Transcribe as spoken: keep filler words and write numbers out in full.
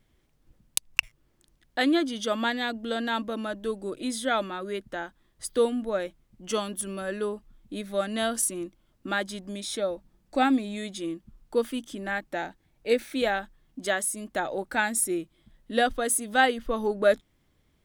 Enye dzidzɔ manyagblɔ nam be medo go Israel Mawueta, Stonebwoy, John Dumelo, Yvonne Nelson, Magid Michel, Kwame Eugene, Kofi Kinata, Efia, Jacinta Okanse le ƒe si va yi ƒe hogbe